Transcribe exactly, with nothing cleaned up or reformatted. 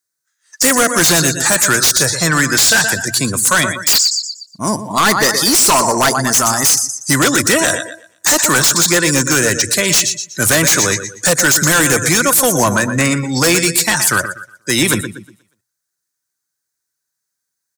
They represented Petrus to Henry the Second, the King of France. Oh, I bet he saw the light in his eyes. He really did. Petrus was getting a good education. Eventually, Petrus married a beautiful woman named Lady Catherine. They even